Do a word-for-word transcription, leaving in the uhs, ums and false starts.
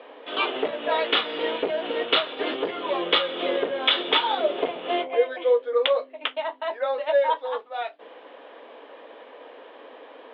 Here we go to the hook. You know what I'm saying? So it's like.